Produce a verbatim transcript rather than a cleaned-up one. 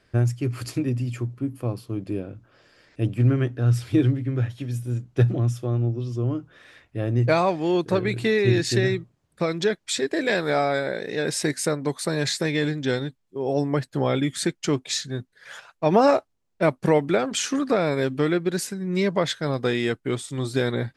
Zelenski'ye Putin dediği çok büyük falsoydu ya. Ya gülmemek lazım. Yarın bir gün belki biz de demans falan oluruz ama yani Ya bu e, tabii ki tehlikeli. şey tanınacak bir şey değil yani ya, ya seksen doksan yaşına gelince hani olma ihtimali yüksek çok kişinin. Ama ya problem şurada, yani böyle birisini niye başkan adayı yapıyorsunuz yani?